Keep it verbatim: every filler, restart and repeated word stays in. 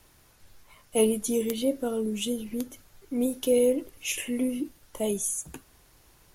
Elle est dirigée par le jésuite Michael Schultheis.